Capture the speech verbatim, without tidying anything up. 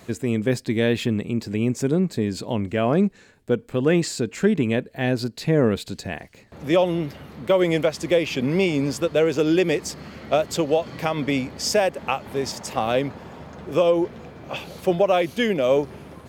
As the investigation into the incident is ongoing, but police are treating it as a terrorist attack. The ongoing investigation means that there is a limit uh, to what can be said at this time, though from what I do know,